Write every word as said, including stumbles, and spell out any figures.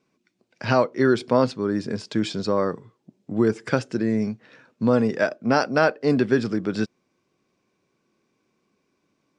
how irresponsible these institutions are with custodying money, at, not not individually, but just